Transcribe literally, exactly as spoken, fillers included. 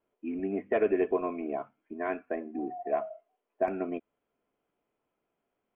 il Ministero dell'Economia, Finanza e Industria stanno